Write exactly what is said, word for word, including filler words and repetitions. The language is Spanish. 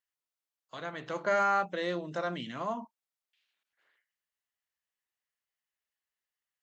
Ahora me toca preguntar a mí, ¿no?